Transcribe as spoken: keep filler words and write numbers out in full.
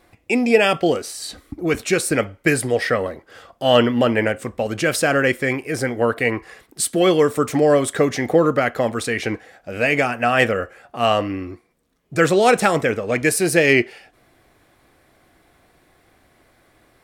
Indianapolis with just an abysmal showing on Monday Night Football. The Jeff Saturday thing isn't working. Spoiler for tomorrow's coach and quarterback conversation, they got neither. Um, there's a lot of talent there, though. Like, this is a